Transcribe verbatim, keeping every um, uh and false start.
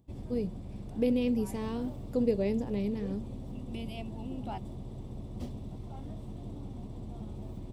Ui, bên em thì sao? Công việc của em dạo này thế nào? Bên em cũng toàn